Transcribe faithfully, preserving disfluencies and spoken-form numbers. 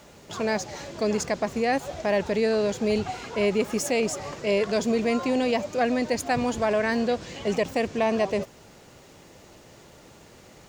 Personas con discapacidad para el periodo dos mil dieciséis dos mil veintiuno y actualmente estamos valorando el tercer plan de atención.